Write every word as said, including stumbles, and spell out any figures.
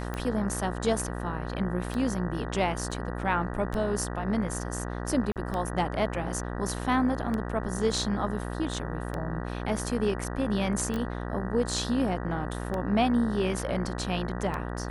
feel himself justified in refusing the address to the Crown proposed by ministers, simply because that address was founded on the proposition of a future reform, as to the expediency of which he had not for many years entertained a doubt.